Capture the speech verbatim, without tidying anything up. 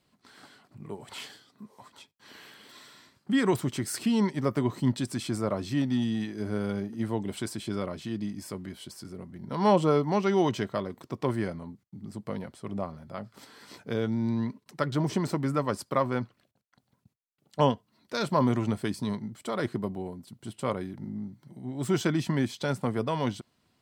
Ludzi, ludzi. Wirus uciekł z Chin i dlatego Chińczycy się zarazili yy, i w ogóle wszyscy się zarazili i sobie wszyscy zrobili. No może, może i uciekł, ale kto to wie, no zupełnie absurdalne, tak? Yy, także musimy sobie zdawać sprawę. O, też mamy różne fake news. Wczoraj chyba było, czy wczoraj usłyszeliśmy szczęsną wiadomość, że